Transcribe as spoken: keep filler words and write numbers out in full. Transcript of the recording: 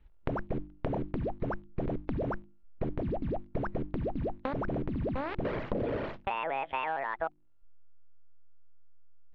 Very, very